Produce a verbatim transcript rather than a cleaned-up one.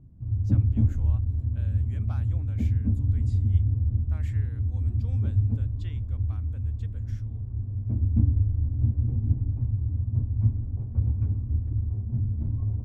像比如说，呃，原版用的是左对齐，但是我们中文的这个版本的这本书，